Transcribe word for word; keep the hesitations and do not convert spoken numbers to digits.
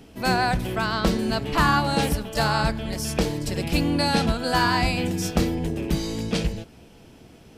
From the powers of darkness to the kingdom of light.